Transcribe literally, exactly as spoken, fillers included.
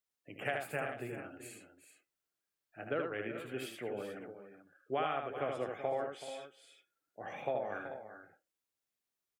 and cast out demons. And they're ready to destroy him. Why? Because their hearts are hard.